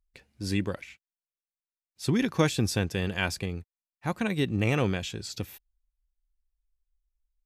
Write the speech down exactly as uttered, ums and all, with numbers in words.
ZBrush. So we had a question sent in asking, how can I get nano meshes to